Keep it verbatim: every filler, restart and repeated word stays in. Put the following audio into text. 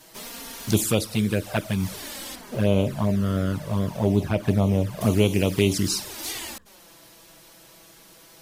the first thing that happened uh, on uh, or would happen on a, a regular basis.